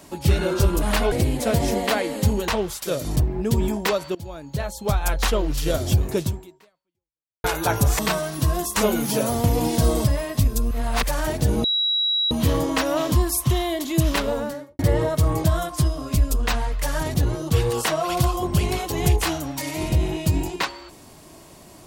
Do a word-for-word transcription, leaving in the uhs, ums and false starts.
Get a little closer, touch you right to a poster. Knew you was the one, that's why I chose ya. Cause you get down like a soldier. Understand you, never love to you like I do. So give it to me.